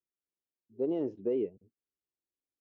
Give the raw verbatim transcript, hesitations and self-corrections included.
الدنيا نسبية.